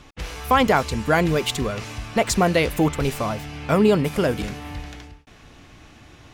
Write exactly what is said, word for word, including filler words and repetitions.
Find out in brand new H two O, next Monday at four twenty-five, only on Nickelodeon.